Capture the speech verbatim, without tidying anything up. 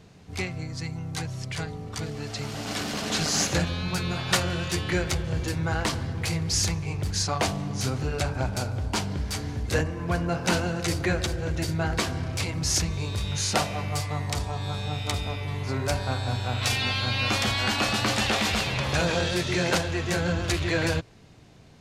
Gazing with tranquility. Just then when I heard a girded man came singing songs of love. Then when I heard a girded man came singing songs of love. Heard a girded, heard a girded.